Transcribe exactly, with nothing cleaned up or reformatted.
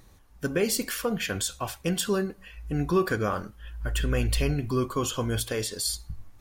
The basic functions of insulin and glucagon are to maintain glucose homeostasis.